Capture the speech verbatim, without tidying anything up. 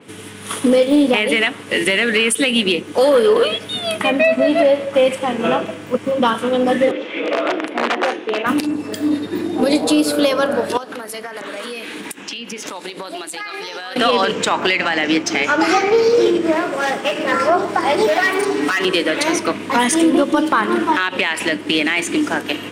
मेरी ज़ेनब ज़ेनब रेस लगी हुई है। ओए ओए हम भी तेज करना ना उतनी दांतों के अंदर जो ना। मुझे चीज़ फ्लेवर बहुत मज़े का लग रहा है। ये चीज़ स्ट्रॉबेरी बहुत मज़े का फ्लेवर तो और चॉकलेट वाला भी अच्छा है। पानी दे दो अच्छा इसको। आइसक्रीम के ऊपर पानी। हाँ प्यास लगती है ना आइसक्रीम खा के।